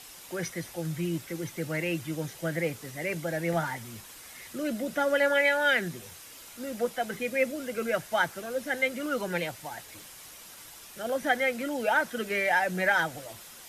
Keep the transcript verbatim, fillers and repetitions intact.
queste sconfitte, questi pareggi con squadrette sarebbero arrivati, lui buttava le mani avanti, lui buttava, perché quei punti che lui ha fatto non lo sa neanche lui come li ha fatti, non lo sa neanche lui, altro che è miracolo.